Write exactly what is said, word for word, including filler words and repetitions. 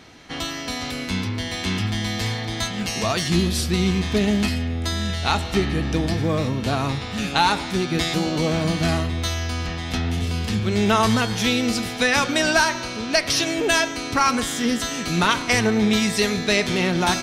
While you were sleeping, I figured the world out. I figured the world out. When all my dreams have failed me like election night promises, my enemies invade me like